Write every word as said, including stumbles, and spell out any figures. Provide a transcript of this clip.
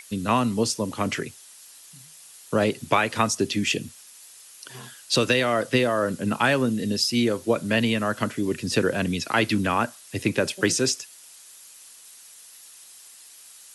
a non-Muslim country, right, by constitution. So they are they are an island in a sea of what many in our country would consider enemies. I do not. I think that's racist.